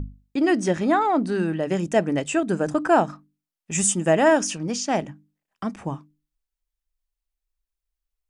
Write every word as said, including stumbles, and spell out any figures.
Il ne dit rien de la véritable nature de votre corps. Juste une valeur sur une échelle, un poids.